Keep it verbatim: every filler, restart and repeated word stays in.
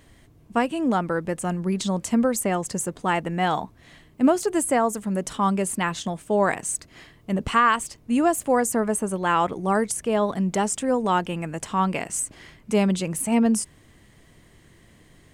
Viking Lumber bids on regional timber sales to supply the mill, and most of the sales are from the Tongass National Forest. In the past, the U S Forest Service has allowed large-scale industrial logging in the Tongass, damaging salmon